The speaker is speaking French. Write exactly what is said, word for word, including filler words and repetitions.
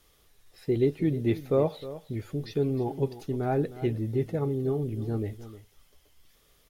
C'est l'étude des forces, du fonctionnement optimal et des déterminants du bien-être.